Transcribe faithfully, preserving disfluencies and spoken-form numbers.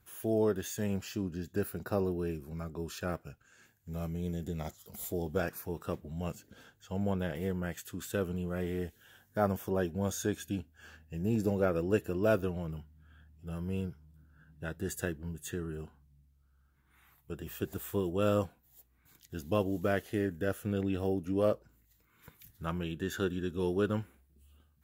four of the same shoe, just different colorways when I go shopping. You know what I mean? And then I fall back for a couple months. So I'm on that Air Max two seventy right here. Got them for like one sixty. And these don't got a lick of leather on them. You know what I mean? Got this type of material. But they fit the foot well. This bubble back here definitely hold you up. And I made this hoodie to go with them.